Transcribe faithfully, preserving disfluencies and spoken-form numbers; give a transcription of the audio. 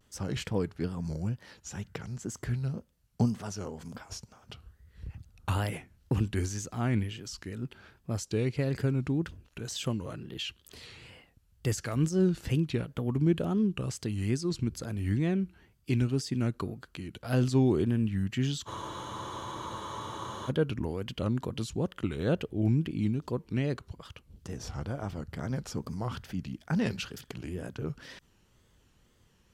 zeigt heute wieder mal sein ganzes Können und was er auf dem Kasten hat. Ei, und das ist einiges, gell? Was der Kerl können tut, das ist schon ordentlich. Das Ganze fängt ja damit an, dass der Jesus mit seinen Jüngern in eine Synagoge geht, also in ein jüdisches. Hat er den Leuten dann Gottes Wort gelehrt und ihnen Gott näher gebracht. Das hat er aber gar nicht so gemacht wie die anderen Schriftgelehrten.